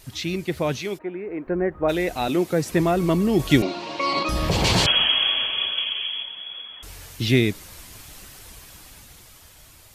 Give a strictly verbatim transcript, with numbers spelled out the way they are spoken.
चीन के फौजियों के लिए इंटरनेट वाले आलों का इस्तेमाल ममनू क्यों? ये